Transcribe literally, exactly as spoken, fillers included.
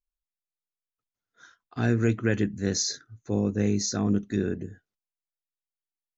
I regretted this, for they sounded good.